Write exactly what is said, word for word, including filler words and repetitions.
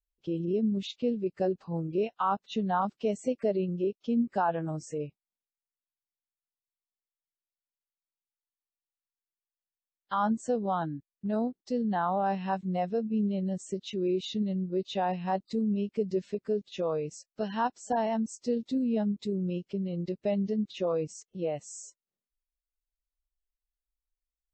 के लिए मुश्किल विकल्प होंगे। आप चुनाव कैसे करेंगे, किन कारणों से? Answer one. No, till now I have never been in a situation in which I had to make a difficult choice. Perhaps I am still too young to make an independent choice. Yes.